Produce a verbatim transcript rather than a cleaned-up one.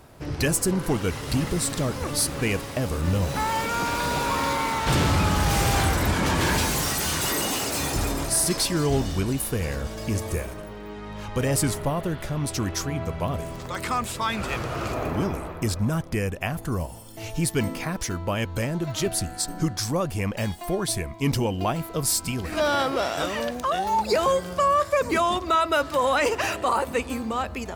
Destined for the deepest darkness they have ever known. Six-year-old Willie Fair is dead. But as his father comes to retrieve the body, I can't find him. Willie is not dead after all. He's been captured by a band of gypsies who drug him and force him into a life of stealing. Mama. Oh, you're far from your mama, boy. But I think you might be the